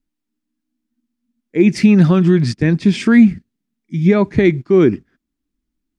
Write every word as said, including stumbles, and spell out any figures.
eighteen hundreds dentistry? Yeah, okay, good.